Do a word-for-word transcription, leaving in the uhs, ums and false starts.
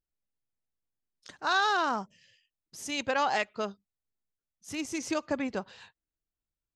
Ah, sì, però ecco, sì, sì, sì, ho capito.